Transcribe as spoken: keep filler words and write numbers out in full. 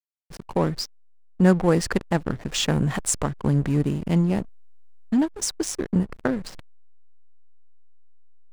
Of course, no boys could ever have shown that sparkling beauty, and yet none of us was certain at first.